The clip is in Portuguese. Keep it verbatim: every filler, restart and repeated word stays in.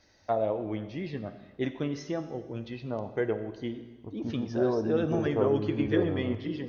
Cara, o indígena, ele conhecia. O o indígena, não, perdão, o que. O que Enfim, viveu ali eu não naquele lembro. O que viveu em meio território, né? indígena.